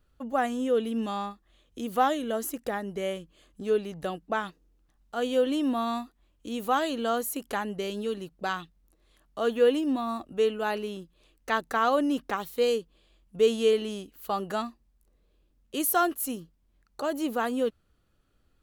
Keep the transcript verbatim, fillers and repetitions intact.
Buai yolimo ivare ilosi kande yoli idokpa oyolimo ivare ilosi kande yolikpa oyolimo beluali kakao ni kafe beyeli fongan isonti kodiva